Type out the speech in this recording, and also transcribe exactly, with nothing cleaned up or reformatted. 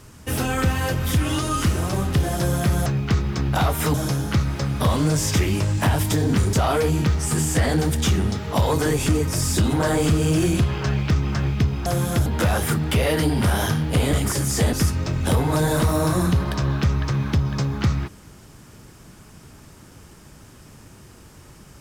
On the street, afternoon, sorry, it's the scent of June. All the hits to my head. About forgetting my innocence of my heart.